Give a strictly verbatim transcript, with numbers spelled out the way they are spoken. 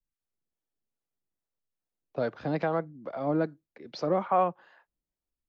طيب خليني اكلمك اقول لك بصراحه،